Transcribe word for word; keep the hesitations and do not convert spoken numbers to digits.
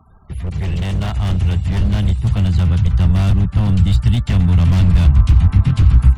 Firenena andro advelona nitokana zava-bita maro tao amin'ny distrika Moramanga.